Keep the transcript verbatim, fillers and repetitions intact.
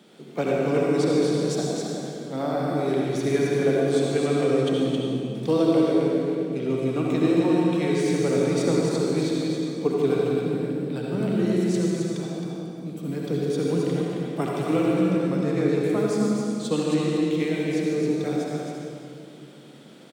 para el poder de esa salsa. Ah, el presidente de la Corte Suprema lo ha dicho toda la vida. Y lo que no queremos es que se paraliza los servicios, porque las la nuevas leyes que se han presentado, y con esto hay que ser muy claro, particularmente en materia de infancia, son leyes que han sido dictadas